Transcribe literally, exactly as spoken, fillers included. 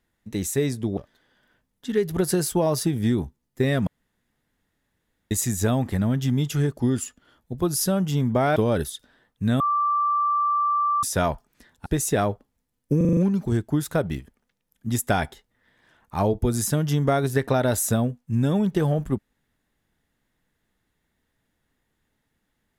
trinta e seis do Direito Processual Civil. Tema: decisão que não admite o recurso. Oposição de embargos não especial. Especial. Um único recurso cabível. Destaque: a oposição de embargos de declaração não interrompe o